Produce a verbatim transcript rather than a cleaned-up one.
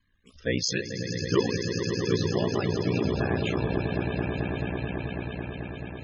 Face it, do it. It was more like being natural.